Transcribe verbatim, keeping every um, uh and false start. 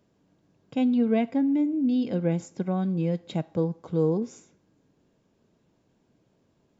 can you recommend me a restaurant near Chapel Close